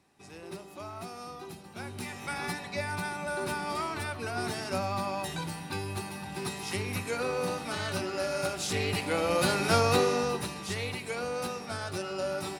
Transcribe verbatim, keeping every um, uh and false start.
Shady girl, my little love. Shady girl, my little love.